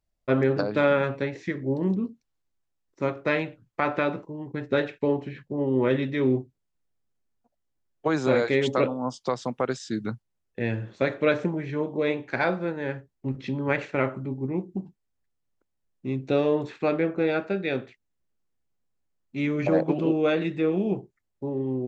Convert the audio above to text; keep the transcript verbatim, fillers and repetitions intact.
O Flamengo Tá, tá, tá em segundo, só que tá empatado com quantidade de pontos com o L D U. pois Só é, a que aí gente o, está pró- numa situação parecida. é, só que o próximo jogo é em casa, né? O time mais fraco do grupo. Então, se o Flamengo ganhar, tá dentro. E o É, jogo o, o- do L D U com